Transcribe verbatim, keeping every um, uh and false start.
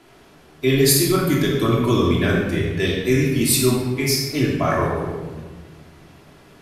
El estilo arquitectónico dominante del edificio es el barroco.